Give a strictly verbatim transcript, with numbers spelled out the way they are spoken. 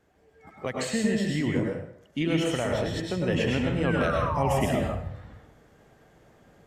L'accent és lliure i les frases tendeixen a tenir el verb al final.